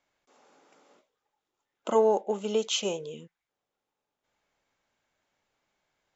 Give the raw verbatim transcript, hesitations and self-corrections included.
про увеличение